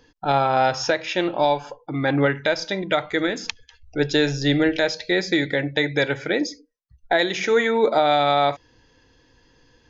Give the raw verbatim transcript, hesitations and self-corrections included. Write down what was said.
uh, section of manual testing documents, which is Gmail test case, so you can take the reference. I'll show you uh,